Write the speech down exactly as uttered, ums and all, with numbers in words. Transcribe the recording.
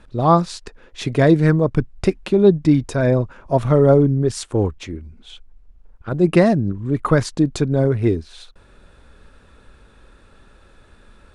Last, she gave him a particular detail of her own misfortunes, and again requested to know his.